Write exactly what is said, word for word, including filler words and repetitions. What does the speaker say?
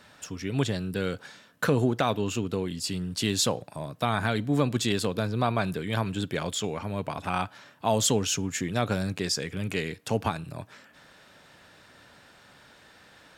处决目前的客户大多数都已经接受、哦、当然还有一部分不接受，但是慢慢的因为他们就是不要做，他们会把它 outsource 出去，那可能给谁？可能给 Topan、哦